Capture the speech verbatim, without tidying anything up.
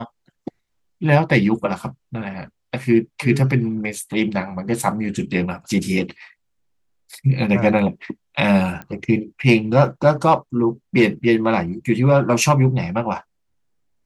แล้วแต่ยุคอะแหละครับนั่นแหละฮะแต่คือคือถ้าเป็นเมนสตรีมหนังมันก็ซ้ำอยู่จุดเดิมครับ จี ที เอส อะไรก็นั่นแหละอ่าแต่คือเพลงก็ก็ก็รู้เปลี่ยนเปลี่ยนมาหลายยุคอยู่ที่ว่าเราชอบยุคไหนมากกว่า